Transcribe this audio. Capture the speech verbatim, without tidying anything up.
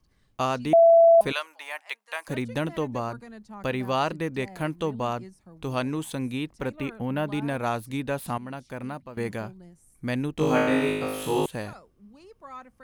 ਆਦਿ ਫਿਲਮ ਦੀਆਂ ਟਿਕਟਾਂ ਖਰੀਦਣ ਤੋਂ ਬਾਅਦ ਪਰਿਵਾਰ ਦੇ ਦੇਖਣ ਤੋਂ ਬਾਅਦ ਤੁਹਾਨੂੰ ਸੰਗੀਤ ਪ੍ਰਤੀ ਉਹਨਾਂ ਦੀ ਨਾਰਾਜ਼ਗੀ ਦਾ ਸਾਹਮਣਾ ਕਰਨਾ ਪਵੇਗਾ। ਮੈਨੂੰ ਤੁਹਾਡੇ ਲਈ ਅਫ਼ਸੋਸ ਹੈ।